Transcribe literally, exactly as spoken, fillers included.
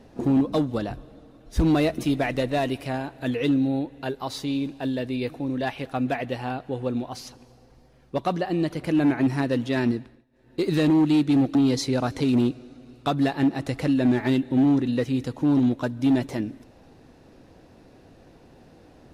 يكون أولا، ثم يأتي بعد ذلك العلم الأصيل الذي يكون لاحقا بعدها وهو المؤصل. وقبل أن نتكلم عن هذا الجانب ائذنوا لي بمقدمة يسيرتين قبل أن أتكلم عن الأمور التي تكون مقدمة